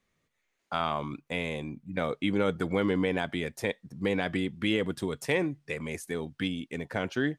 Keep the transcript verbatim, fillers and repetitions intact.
Um, and you know, even though the women may not be attend, may not be be able to attend, they may still be in the country.